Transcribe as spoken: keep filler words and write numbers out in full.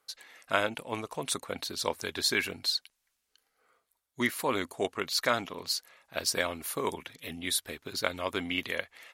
and on the consequences of their decisions. We follow corporate scandals as they unfold in newspapers and other media